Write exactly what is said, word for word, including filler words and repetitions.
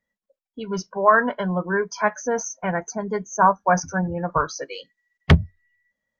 He was born in LaRue, Texas, and attended Southwestern University.